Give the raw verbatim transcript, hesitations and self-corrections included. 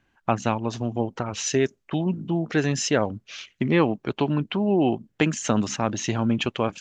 As aulas vão voltar a ser tudo presencial. E, meu, eu tô muito pensando, sabe, se realmente eu tô